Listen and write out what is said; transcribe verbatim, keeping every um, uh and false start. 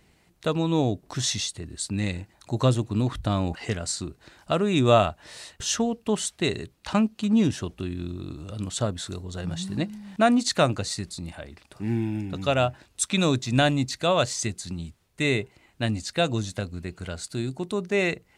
ったものを駆使してですね、ご家族の負担を減らす、あるいはショートステイ短期入所というあのサービスがございましてね、何日間か施設に入ると。だから月のうち何日かは施設に行って何日かご自宅で暮らすということで